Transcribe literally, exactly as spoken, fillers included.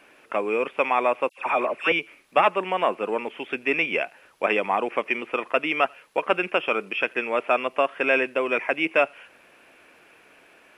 ويرسم على سطح الأصلي بعض المناظر والنصوص الدينية، وهي معروفة في مصر القديمة وقد انتشرت بشكل واسع النطاق خلال الدولة الحديثة